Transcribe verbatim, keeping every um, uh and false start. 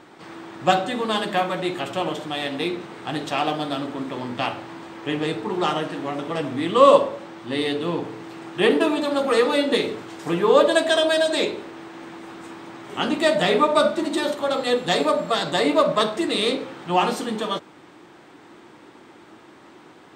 భక్తి గుణాన్ని కాబట్టి కష్టాలు వస్తున్నాయండి అని చాలామంది అనుకుంటూ ఉంటారు. ఎప్పుడు కూడా ఆరాధించడం కూడా వీలు లేదు. రెండు విధంగా కూడా ఏమైంది? ప్రయోజనకరమైనది. అందుకే దైవ భక్తిని చేసుకోవడం నేను దైవ దైవ భక్తిని నువ్వు అనుసరించవచ్చు.